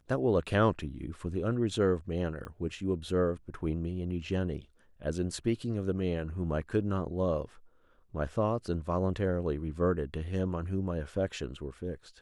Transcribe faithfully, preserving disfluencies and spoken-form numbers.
That will account to you for the unreserved manner which you observed between me and Eugenie, as in speaking of the man whom I could not love, my thoughts involuntarily reverted to him on whom my affections were fixed.